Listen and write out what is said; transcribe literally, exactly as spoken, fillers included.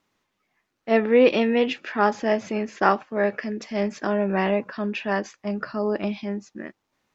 Every image processing software contains automatic contrast and color enhancement.